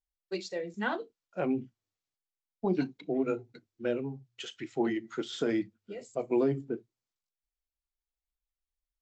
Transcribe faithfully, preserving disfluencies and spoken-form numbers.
which there is none. Um, point of order, Madam, just before you proceed. Yes. I believe that